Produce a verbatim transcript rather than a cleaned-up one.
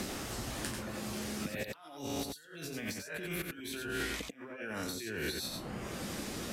McDonald served as an executive producer and writer on the series.